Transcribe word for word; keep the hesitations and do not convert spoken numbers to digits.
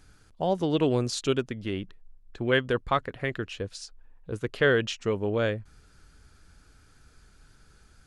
All the little ones stood at the gate to wave their pocket handkerchiefs as the carriage drove away.